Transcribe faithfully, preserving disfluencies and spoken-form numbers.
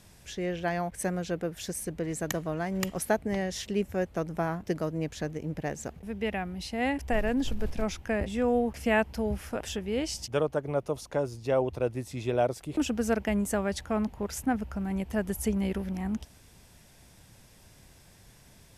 Przyjeżdżają, chcemy, żeby wszyscy byli zadowoleni. Ostatnie szlify to dwa tygodnie przed imprezą. Wybieramy się w teren, żeby troszkę ziół, kwiatów przywieźć. Dorota Gnatowska z działu tradycji zielarskich. Żeby zorganizować konkurs na wykonanie tradycyjnej równyanki.